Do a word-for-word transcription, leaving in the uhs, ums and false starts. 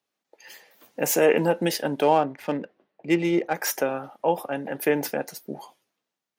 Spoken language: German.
Es erinnert mich an Dorn von Lily Axter, auch ein empfehlenswertes Buch.